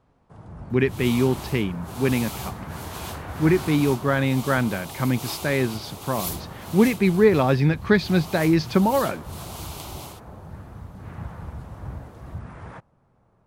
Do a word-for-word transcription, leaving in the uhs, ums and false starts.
Would it be your team winning a cup? Would it be your granny and granddad coming to stay as a surprise? Would it be realising that Christmas Day is tomorrow?